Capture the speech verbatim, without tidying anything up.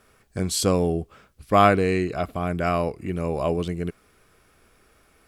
And so Friday, I find out, you know, I wasn't going to